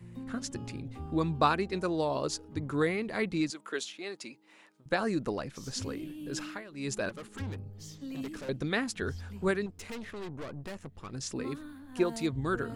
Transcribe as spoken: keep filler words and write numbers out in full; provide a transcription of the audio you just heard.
Constantine, who embodied in the laws the grand ideas of Christianity, valued the life of a slave as highly as that of a freeman, and declared the master who had intentionally brought death upon a slave guilty of murder